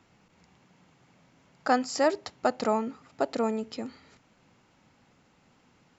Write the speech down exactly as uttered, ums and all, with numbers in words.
концерт патрон в патроннике